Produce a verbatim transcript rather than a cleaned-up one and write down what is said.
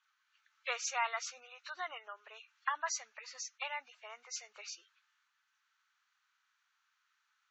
Pese a la similitud en el nombre, ambas empresas eran diferentes entre sí.